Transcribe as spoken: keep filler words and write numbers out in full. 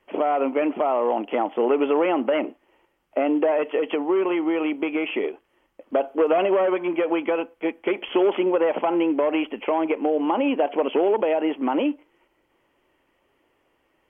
father and grandfather were on council. It was around then. And uh, it's, it's a really, really big issue. But well, the only way we can get, we've got to keep sourcing with our funding bodies to try and get more money. That's what it's all about, is money.